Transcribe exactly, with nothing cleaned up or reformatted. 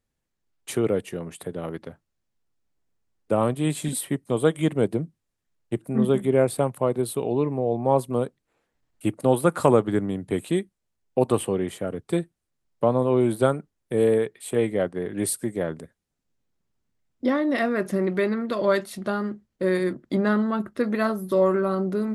Çığır açıyormuş tedavide. Daha önce hiç, hiç hipnoza girmedim. Hı Hipnoza hı. girersem faydası olur mu olmaz mı? Hipnozda kalabilir miyim peki? O da soru işareti. Bana da o yüzden e, şey geldi, riskli geldi. Yani evet hani benim de o açıdan e, inanmakta biraz zorlandığım